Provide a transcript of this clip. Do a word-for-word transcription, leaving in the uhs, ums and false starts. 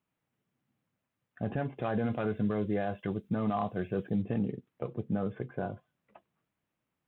Attempts to identify this Ambrosia aster with known authors has continued, but with no success.